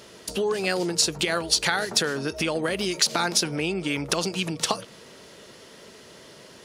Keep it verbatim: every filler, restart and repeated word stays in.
exploring elements of Geralt's character that the already expansive main game doesn't even touch.